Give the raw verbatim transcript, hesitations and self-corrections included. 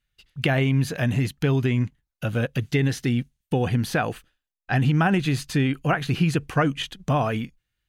games and his building of a, a dynasty for himself. And he manages to, or actually he's approached by